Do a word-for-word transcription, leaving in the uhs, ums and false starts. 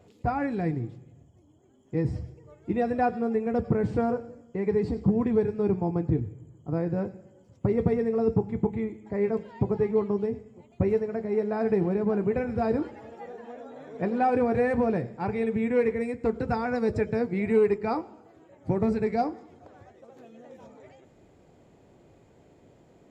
താഴില്ല ഇനി. യെസ്, ഇനി അതിൻ്റെ അകത്ത് നിന്ന് നിങ്ങളുടെ പ്രഷർ ഏകദേശം കൂടി വരുന്ന ഒരു മൊമെന്റിൽ, അതായത് പയ്യെ പയ്യെ നിങ്ങളത് പൊക്കി പൊക്കി കൈയുടെ പൊക്കത്തേക്ക് കൊണ്ടുവന്നേ. പയ്യെ നിങ്ങളുടെ കൈ എല്ലാവരുടെയും ഒരേപോലെ വിടരുതാരും, എല്ലാവരും ഒരേപോലെ. ആർക്കെങ്കിലും വീഡിയോ എടുക്കണമെങ്കിൽ തൊട്ട് താഴെ വെച്ചിട്ട് വീഡിയോ എടുക്കാം, ഫോട്ടോസ് എടുക്കാം.